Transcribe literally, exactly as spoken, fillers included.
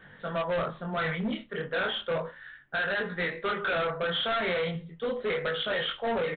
самого, самой министры, да, что разве только большая институция, большая школа